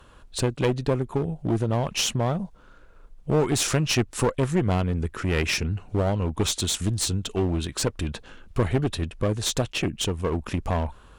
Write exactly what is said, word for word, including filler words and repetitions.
said Lady Delacour, with an arch smile. Or is friendship for every man in the creation, one Augustus Vincent always excepted, prohibited by the statutes of Oakley Park?